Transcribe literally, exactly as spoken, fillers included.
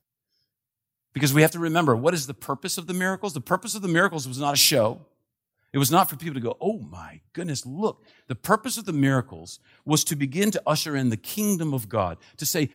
Because we have to remember, what is the purpose of the miracles? The purpose of the miracles was not a show. It was not for people to go, oh my goodness, look. The purpose of the miracles was to begin to usher in the kingdom of God, to say,